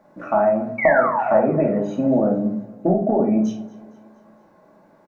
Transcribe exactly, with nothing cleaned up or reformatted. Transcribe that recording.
台报台北的新闻不过于